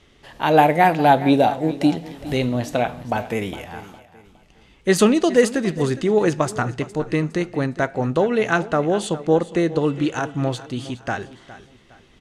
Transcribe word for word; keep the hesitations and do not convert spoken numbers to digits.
alargar la vida útil de nuestra batería. El sonido de este dispositivo es bastante potente, cuenta con doble altavoz, soporte Dolby Atmos digital.